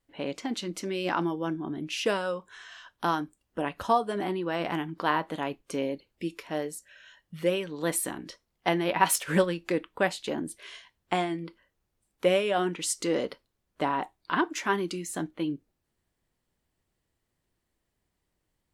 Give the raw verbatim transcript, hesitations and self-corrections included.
pay attention to me. I'm a one-woman show. Um, but I called them anyway, and I'm glad that I did because they listened and they asked really good questions. And they understood that I'm trying to do something